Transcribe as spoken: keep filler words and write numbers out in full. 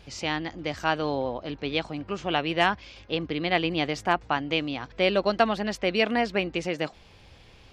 se han dejado el pellejo, incluso la vida, en primera línea de esta pandemia. Te lo contamos en este viernes veintiséis de julio.